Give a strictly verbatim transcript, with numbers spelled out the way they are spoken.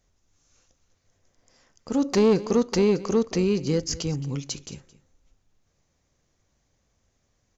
крутые крутые крутые детские мультики